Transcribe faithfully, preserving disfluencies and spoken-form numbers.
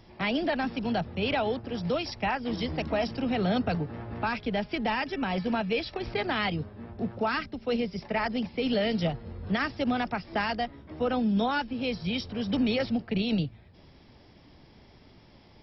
Ainda na segunda-feira, outros dois casos de sequestro relâmpago. Parque da Cidade, mais uma vez, foi cenário. O quarto foi registrado em Ceilândia. Na semana passada, foram nove registros do mesmo crime.